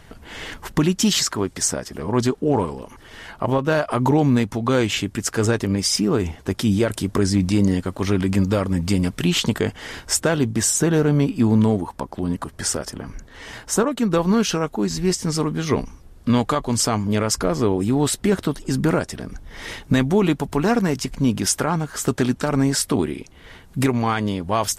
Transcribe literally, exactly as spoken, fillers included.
В политического писателя, вроде Оруэлла, обладая огромной, пугающей предсказательной силой, такие яркие произведения, как уже легендарный «День опричника», стали бестселлерами и у новых поклонников писателя. Сорокин давно и широко известен за рубежом. Но, как он сам мне рассказывал, его успех тут избирателен. Наиболее популярны эти книги в странах с тоталитарной историей. В Германии, в Австрии,